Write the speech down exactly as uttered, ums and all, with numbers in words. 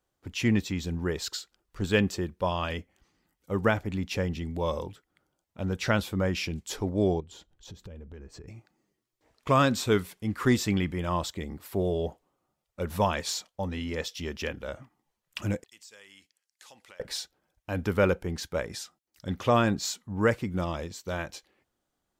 opportunities and risks presented by a rapidly changing world and the transformation towards sustainability. Clients have increasingly been asking for advice on the E S G agenda. And it's a complex and developing space. And clients recognize that